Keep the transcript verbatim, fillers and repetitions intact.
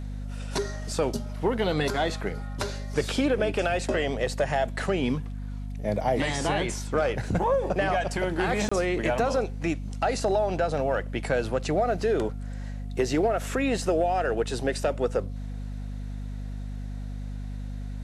So we're going to make ice cream. The key to making ice cream is to have cream and ice. And ice, right? Now, you got two ingredients. Actually, it doesn't. The ice alone doesn't work, because what you want to do is you want to freeze the water, which is mixed up with a